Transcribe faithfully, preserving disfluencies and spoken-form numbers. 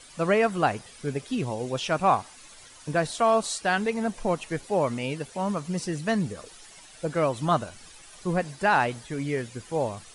The ray of light through the keyhole was shut off, and I saw standing in the porch before me the form of Missus Venville, the girl's mother, who had died two years before.